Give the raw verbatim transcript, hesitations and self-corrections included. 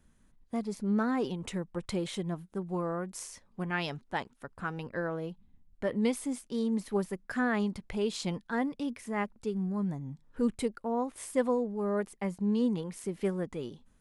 That is my interpretation of the words when I am thanked for coming early. But Missus Eames was a kind, patient, unexacting woman who took all civil words as meaning civility.